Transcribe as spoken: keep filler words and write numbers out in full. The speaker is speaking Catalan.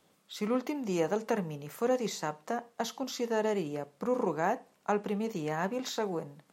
Si l'últim dia del termini fóra dissabte, es consideraria prorrogat el primer dia hàbil següent.